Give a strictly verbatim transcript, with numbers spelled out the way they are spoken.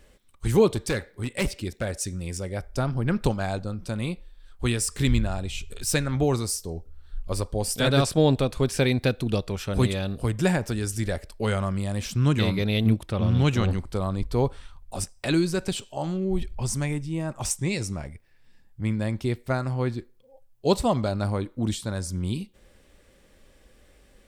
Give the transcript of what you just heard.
hogy volt, hogy tényleg, hogy egy-két percig nézegettem, hogy nem tudom eldönteni, hogy ez kriminális. Szerintem borzasztó az a poszter. De, de azt mondtad, hogy szerinted tudatosan hogy, ilyen. Hogy lehet, hogy ez direkt olyan, amilyen, és nagyon, igen, ilyen nyugtalanító. Nagyon nyugtalanító. Az előzetes amúgy, az meg egy ilyen, azt nézd meg mindenképpen, hogy ott van benne, hogy úristen, ez mi?